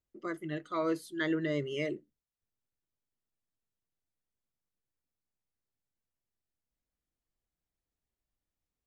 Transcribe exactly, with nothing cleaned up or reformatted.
Pues al fin y al cabo es una luna de miel.